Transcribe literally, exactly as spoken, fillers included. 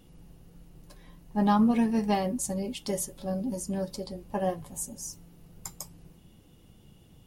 The number of events in each discipline is noted in parentheses.